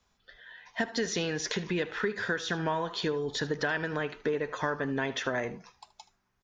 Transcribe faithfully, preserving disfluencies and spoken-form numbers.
Heptazines could be a precursor molecule to the diamond-like beta carbon nitride.